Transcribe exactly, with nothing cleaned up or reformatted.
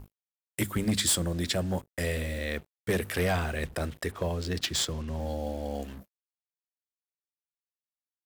e quindi ci sono, diciamo, eh, per creare tante cose ci sono